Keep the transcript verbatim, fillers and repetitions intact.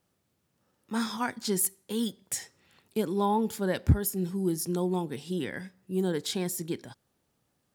my heart just ached. It longed for that person who is no longer here, you know, the chance to get to